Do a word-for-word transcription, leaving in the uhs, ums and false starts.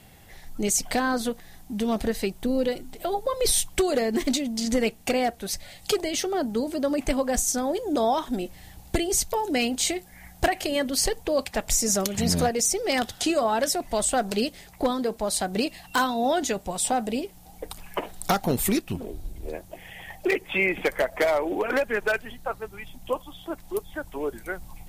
nesse caso, de uma prefeitura, uma mistura, né, de, de decretos que deixa uma dúvida, uma interrogação enorme, principalmente para quem é do setor, que está precisando de um esclarecimento. Que horas eu posso abrir, quando eu posso abrir, aonde eu posso abrir? Há conflito? É. Letícia, Cacá, na verdade a gente está vendo isso em todos os setores, né?